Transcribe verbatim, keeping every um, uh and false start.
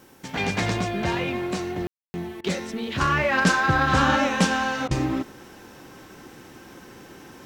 Life gets me higher.